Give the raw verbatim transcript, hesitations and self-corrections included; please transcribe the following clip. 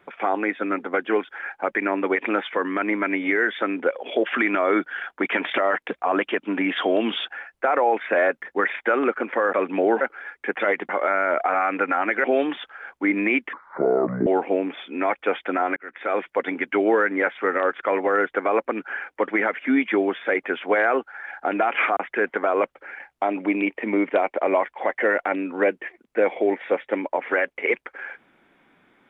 families and individuals have been on the waiting list for many, many years, and hopefully now we can start allocating these homes. That all said, we're still looking for more to try to uh, land in Annagry homes. We need more homes, not just in Annagry itself, but in Gweedore, and yes, where Ardscoil is developing. But we have Hughie Joe's site as well, and that has to develop, and we need to move that a lot quicker and rid the whole system of red tape.